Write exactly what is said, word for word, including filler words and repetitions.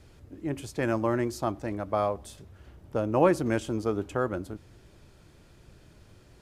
interested in learning something about the noise emissions of the turbines.